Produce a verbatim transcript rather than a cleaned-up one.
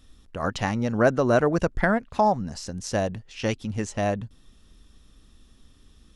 D'Artagnan read the letter with apparent calmness and said, shaking his head,